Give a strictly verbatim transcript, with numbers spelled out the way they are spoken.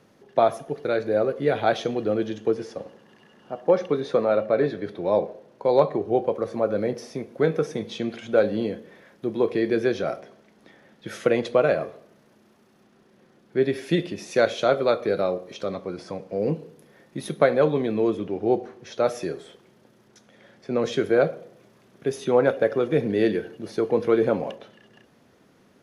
passe por trás dela e arraste mudando de posição. Após posicionar a parede virtual, coloque o ropo aproximadamente cinquenta centímetros da linha do bloqueio desejado, de frente para ela. Verifique se a chave lateral está na posição ON e se o painel luminoso do ropo está aceso. Se não estiver, pressione a tecla vermelha do seu controle remoto.